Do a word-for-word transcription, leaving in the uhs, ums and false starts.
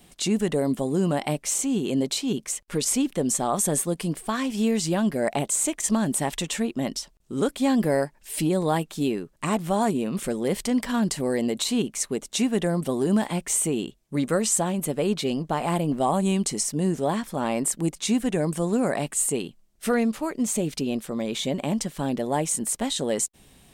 Juvederm Voluma X C in the cheeks perceived themselves as looking five years younger at six months after treatment. Look younger, feel like you. Add volume for lift and contour in the cheeks with Juvederm Voluma X C. Reverse signs of aging by adding volume to smooth laugh lines with Juvederm Volure X C. For important safety information and to find a licensed specialist,